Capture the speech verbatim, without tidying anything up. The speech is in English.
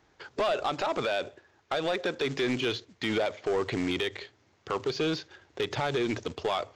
But on top of that, I like that they didn't just do that for comedic purposes. They tied it into the plot